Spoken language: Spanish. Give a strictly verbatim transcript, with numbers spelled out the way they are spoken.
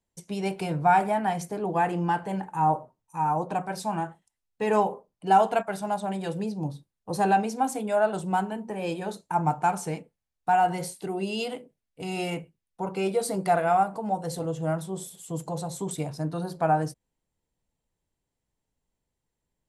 pide que vayan a este lugar y maten a, a otra persona, pero la otra persona son ellos mismos. O sea, la misma señora los manda entre ellos a matarse para destruir, eh, porque ellos se encargaban como de solucionar sus, sus cosas sucias. Entonces, para destruir